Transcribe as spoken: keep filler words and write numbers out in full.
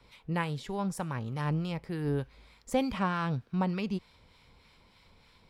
ในช่วงสมัยนั้นเนี่ยคือเส้นทางมันไม่ดี